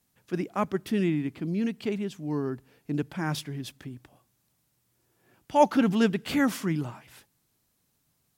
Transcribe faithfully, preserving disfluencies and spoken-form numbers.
for the opportunity to communicate His Word and to pastor His people. Paul could have lived a carefree life.